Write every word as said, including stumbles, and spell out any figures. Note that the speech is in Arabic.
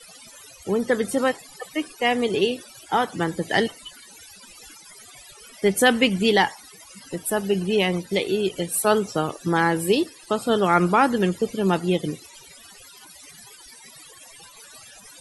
وانت بتسيبها تتسبك تعمل ايه؟ اه ما انت تقلب. تتسبك دي لا، تتسبك دي يعني تلاقي الصلصة مع الزيت فصلوا عن بعض من كتر ما بيغلي.